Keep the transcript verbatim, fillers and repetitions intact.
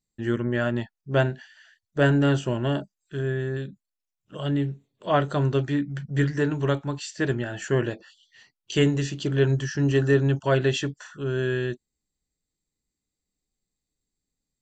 diyorum yani. Ben benden sonra e, hani arkamda bir birilerini bırakmak isterim yani şöyle kendi fikirlerini, düşüncelerini paylaşıp e,